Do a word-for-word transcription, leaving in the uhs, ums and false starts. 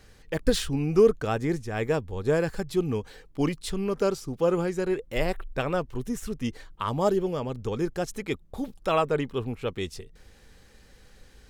একটা সুন্দর কাজের জায়গা বজায় রাখার জন্য পরিচ্ছন্নতার সুপারভাইজারের একটানা প্রতিশ্রুতি আমার এবং আমার দলের কাছ থেকে খুব তাড়াতাড়ি প্রশংসা পেয়েছে।